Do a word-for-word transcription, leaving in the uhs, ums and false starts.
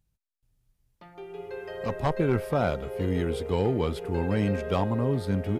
A popular fad a few years ago was to arrange dominoes into